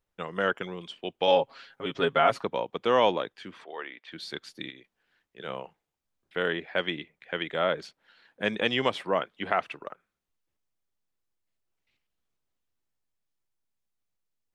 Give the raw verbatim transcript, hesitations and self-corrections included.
you know, American rules football and we play basketball, but they're all like two forty, two sixty, you know, very heavy, heavy guys. And and you must run. You have to run.